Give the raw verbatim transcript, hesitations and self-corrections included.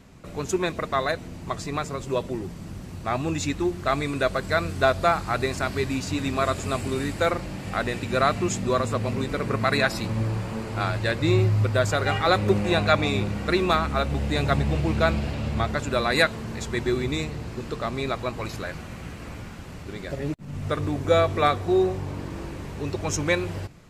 Konsumen Pertalite maksimal seratus dua puluh. Namun di situ kami mendapatkan data ada yang sampai diisi lima ratus enam puluh liter, ada yang tiga ratus, dua ratus delapan puluh liter, bervariasi. Nah, jadi berdasarkan alat bukti yang kami terima, alat bukti yang kami kumpulkan, maka sudah layak S P B U ini untuk kami lakukan polisi lain. Demikian. Terduga pelaku untuk konsumen